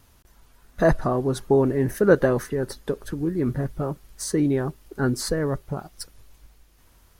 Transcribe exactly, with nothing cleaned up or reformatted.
Pepper was born in Philadelphia to Doctor William Pepper, Senior and Sarah Platt.